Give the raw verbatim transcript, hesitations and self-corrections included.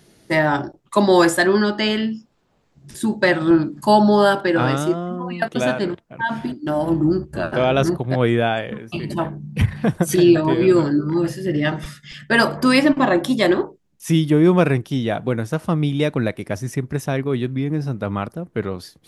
O sea, como estar en un hotel súper cómoda, pero decir, no voy Ah, a pues a tener claro, un claro. camping, no, nunca, Todas las nunca. comodidades, sí. Chao. Sí, obvio, Entiendo. no, eso sería. Pero tú vives en Barranquilla, ¿no? Sí, yo vivo en Barranquilla. Bueno, esta familia con la que casi siempre salgo, ellos viven en Santa Marta, pero s-